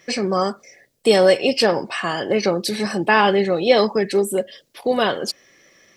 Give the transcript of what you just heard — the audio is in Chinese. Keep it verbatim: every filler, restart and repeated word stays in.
什么点了一整盘那种就是很大的那种宴会桌子铺满了